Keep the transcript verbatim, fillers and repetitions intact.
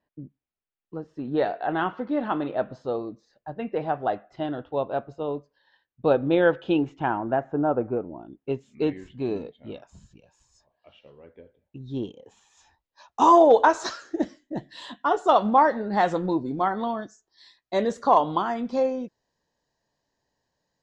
let's see, yeah, and I forget how many episodes. I think they have like ten or twelve episodes. But Mayor of Kingstown, that's another good one. It's Mayor's it's good. Kingstown. Yes, yes. I shall write that down. Yes. Oh, I saw, I saw Martin has a movie, Martin Lawrence, and it's called Mind Cave.